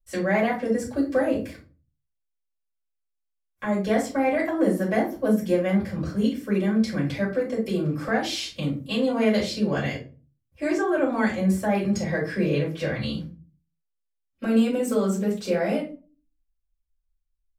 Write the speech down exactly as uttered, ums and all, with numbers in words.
So right after this quick break. Our guest writer, Elizabeth, was given complete freedom to interpret the theme Crush in any way that she wanted. Here's a little more insight into her creative journey. My name is Elizabeth Jarrett.